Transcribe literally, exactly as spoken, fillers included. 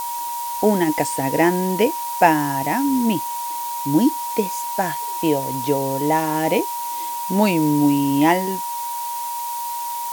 Una casa grande para mí. Muy despacio yo la haré, muy muy alto.